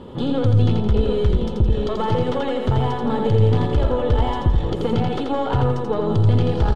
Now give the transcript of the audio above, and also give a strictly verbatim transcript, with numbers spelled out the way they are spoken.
Over the holy fire, my baby, I can't go liar. It's an evil arrow, send it back.